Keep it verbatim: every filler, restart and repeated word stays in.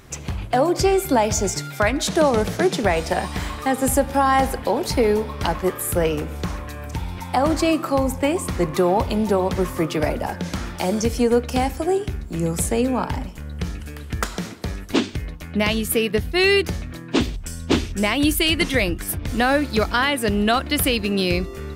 L G's latest French door refrigerator has a surprise or two up its sleeve. L G calls this the Door Indoor Refrigerator, and if you look carefully, you'll see why. Now you see the food, now you see the drinks. No, your eyes are not deceiving you.